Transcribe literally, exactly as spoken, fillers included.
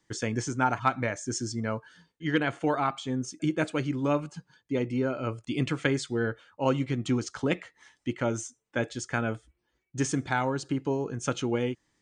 saying this is not a hot mess. This is, you know, you're going to have four options. He, that's why he loved the idea of the interface where all you can do is click, because that just kind of disempowers people in such a way.